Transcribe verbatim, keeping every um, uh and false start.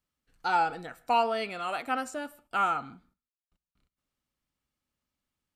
um, and they're falling and all that kind of stuff. Um,